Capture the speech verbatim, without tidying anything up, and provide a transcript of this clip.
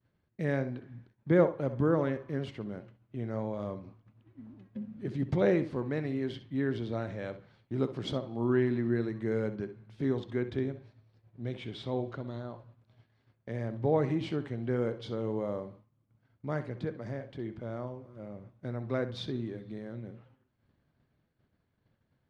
and built a brilliant instrument. You know, um, if you play for many years, years as I have, you look for something really, really good that feels good to you, makes your soul come out. And boy, he sure can do it. So, uh, Mike, I tip my hat to you, pal, uh, and I'm glad to see you again. And